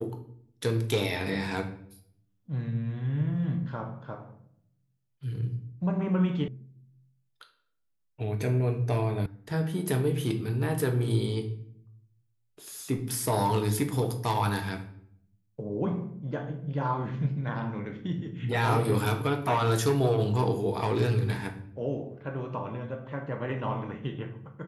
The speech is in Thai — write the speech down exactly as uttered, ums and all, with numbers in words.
จนแก่เลยครับอืมครับครับอืมมันมีมันมีกี่โอ้จำนวนตอนเหรอถ้าพี่จำไม่ผิดมันน่าจะมีสิบสองหรือสิบหกตอนนะครับโอ้ยยายาวอยู่นานหนูนะพี่ยาแล้ววอยู่ครับก็ตอนละชั่วโมงก็โอ้โหเอาเรื่องอยู่นะครับ โอ้ถ้าดูต่อเนื่องก็แทบจะไม่ได้นอนกันเลยทีเดียว